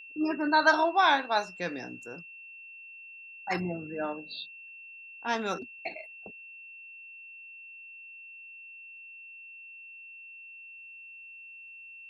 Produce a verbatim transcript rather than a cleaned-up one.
tinha tentado a roubar, basicamente. Ai meu Deus. Ai meu Deus.